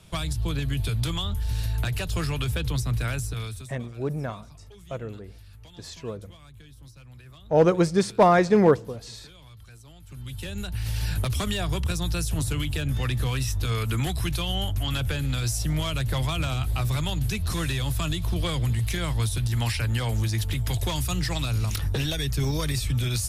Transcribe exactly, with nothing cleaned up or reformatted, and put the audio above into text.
Expo débute demain. À quatre jours de fête, on s'intéresse ce soir. And would not utterly destroy them. All that was despised and worthless. Tout le week-end. Première représentation ce week-end pour les choristes de Montcoutan. En à peine six mois, la chorale a, a vraiment décollé. Enfin, les coureurs ont du cœur ce dimanche à Niort. On vous explique pourquoi en fin de journal. La météo à l'issue de